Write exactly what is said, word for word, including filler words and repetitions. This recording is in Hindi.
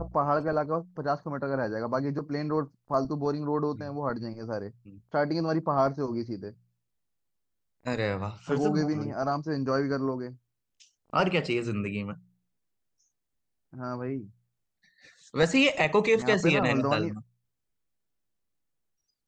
पहाड़ का इलाका पचास किलोमीटर का रह जाएगा, बाकी जो प्लेन रोड फालतू बोरिंग रोड होते हैं हम्म, वो हट जाएंगे सारे। हम्म। स्टार्टिंग तुम्हारी पहाड़ से होगी सीधे। अरे वाह, फिर तो थकोगे भी बहुत नहीं, बढ़िया। आराम से एंजॉय भी कर लोगे। और क्या चाहिए जिंदगी में। हाँ भाई। वैसे ये एको केव यहाँ पे कैसी है ना नैनीताल हल्द्वानी, में।